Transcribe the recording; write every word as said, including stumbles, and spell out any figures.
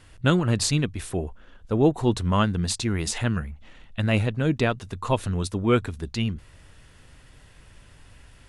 No one had seen it before. They were all called to mind the mysterious hammering, and they had no doubt that the coffin was the work of the demon.